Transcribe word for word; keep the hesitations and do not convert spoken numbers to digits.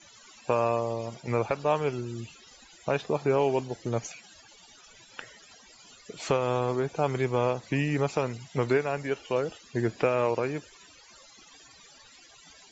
فأنا بحب أعمل عايش لوحدي أهو وبطبخ لنفسي. فبقيت أعمل إيه بقى؟ في مثلا مبدئيا عندي إير فراير جبتها قريب.